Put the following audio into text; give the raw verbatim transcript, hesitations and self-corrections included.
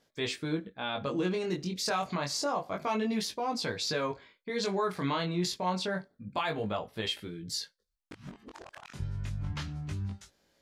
fish food. Uh, but living in the Deep South myself, I found a new sponsor. So here's a word from my new sponsor, Bible Belt Fish Foods.